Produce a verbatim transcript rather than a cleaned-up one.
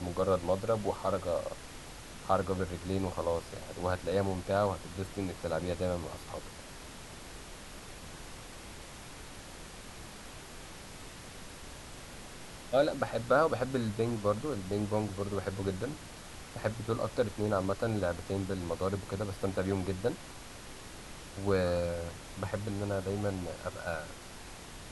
مجرد مضرب وحركة حركة بالرجلين وخلاص يعني، وهتلاقيها ممتعة وهتتبسطي انك تلعبيها دايما مع اصحابك. اه لا بحبها، وبحب البينج برضو، البينج بونج برضو بحبه جدا. بحب دول اكتر اتنين عامة، لعبتين بالمضارب وكده بستمتع بيهم جدا. وبحب ان انا دايما ابقى